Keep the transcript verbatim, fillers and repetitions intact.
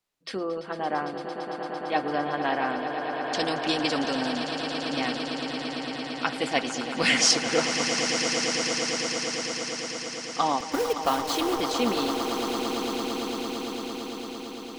투 하나랑 야구단 하나랑 전용 비행기 정도는 그냥 액세서리지 뭐 이런 식으로. 어 그러니까 취미지 취미.